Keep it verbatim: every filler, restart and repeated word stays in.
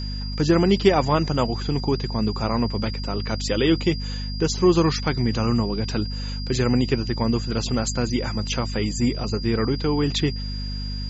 په جرمني کې افغان پناه تکواندوکارانو په بیکټال کپ سیالیو کې د سرو زرو شپږ میډالونه وګټل. په جرمني کې د تکواندو فدراسیون استازي احمد شاه فیضي ازادي راډیو ته وویل چې